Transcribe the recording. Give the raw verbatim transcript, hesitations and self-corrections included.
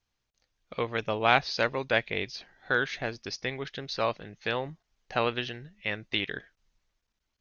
Over the last several decades, Hirsch has distinguished himself in film, television and theatre.